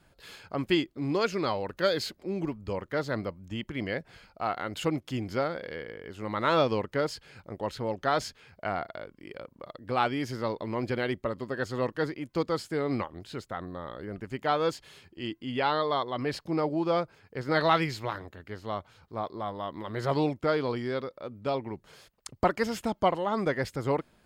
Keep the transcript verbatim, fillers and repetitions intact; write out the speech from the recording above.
En fi, no és una orca, és un grup d'orques, hem de dir primer. Eh, en són quinze, eh, és una manada d'orques. En qualsevol cas, eh, Gladys és el, el nom genèric per a totes aquestes orques i totes tenen noms, estan eh, identificades i, i ja la, la més coneguda és una Gladys blanca, que és la, la, la, la, la més adulta i la líder del grup. Per què s'està parlant d'aquestes orques?